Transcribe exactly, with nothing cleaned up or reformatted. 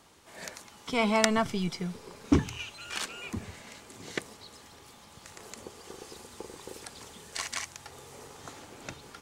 Okay, I had enough of you two.